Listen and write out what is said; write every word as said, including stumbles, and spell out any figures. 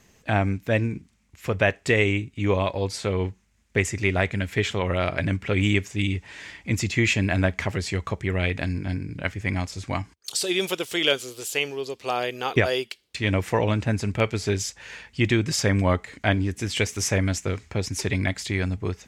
um, then for that day, you are also basically like an official or a, an employee of the institution, and that covers your copyright and, and everything else as well. So even for the freelancers, the same rules apply, not yeah. like... You know, for all intents and purposes, you do the same work, and it's just the same as the person sitting next to you in the booth.